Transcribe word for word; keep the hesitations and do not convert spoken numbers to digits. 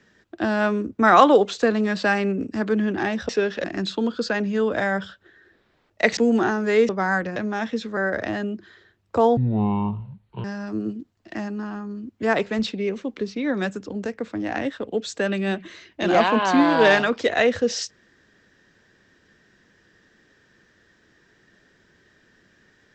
Um, maar alle opstellingen zijn, hebben hun eigen... En sommige zijn heel erg extreem aanwezig. Waarde en magische waar en kalm. Um, en um, ja, ik wens jullie heel veel plezier met het ontdekken van je eigen opstellingen en ja. avonturen. En ook je eigen... St-